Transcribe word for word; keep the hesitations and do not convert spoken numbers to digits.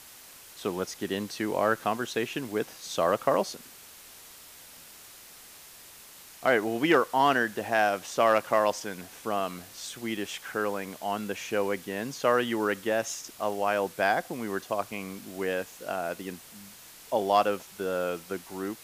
So let's get into our conversation with Sara Carlson. All right, well, we are honored to have Sara Carlson from Swedish Curling on the show again. Sara, you were a guest a while back when we were talking with uh, the a lot of the the group